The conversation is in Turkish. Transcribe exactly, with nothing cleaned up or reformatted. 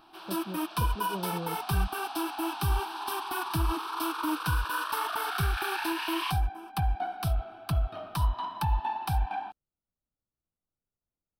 Çok yakışıklı görünüyorsun.